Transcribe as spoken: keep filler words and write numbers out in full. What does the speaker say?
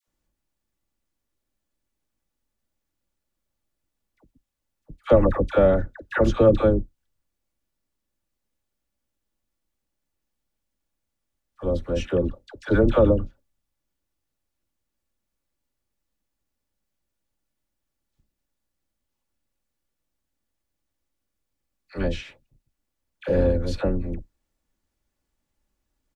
فاهمك، أنت كام سنة طيب؟ خلاص ماشي يالّا، تبتدي أنت والّا أنا؟ ماشي. آآ مثلًا